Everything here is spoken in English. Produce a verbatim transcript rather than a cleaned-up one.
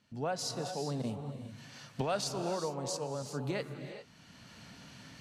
Bless his holy name. Bless the Lord, O my soul, and forget